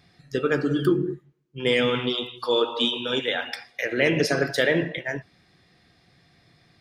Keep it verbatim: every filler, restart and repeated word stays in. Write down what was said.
Debekatu ditu neonikotinoideak, erleen desagertzearen erantzule.